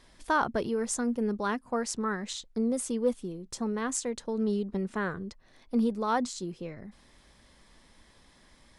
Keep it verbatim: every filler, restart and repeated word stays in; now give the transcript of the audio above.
Thought but you were sunk in the Black Horse Marsh, and Missy with you, till master told me you'd been found, and he'd lodged you here.